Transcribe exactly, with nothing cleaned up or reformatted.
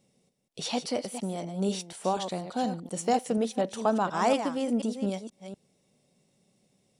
Ich hätte es mir nicht vorstellen können. Das wäre für mich eine Träumerei gewesen, die ich mir